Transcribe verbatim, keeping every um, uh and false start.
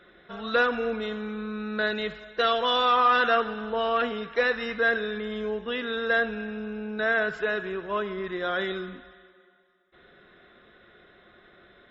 أظلم ممن افترى على الله كذبا ليضل الناس بغير علم